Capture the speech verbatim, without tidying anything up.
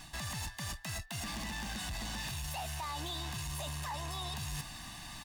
絶対に絶対に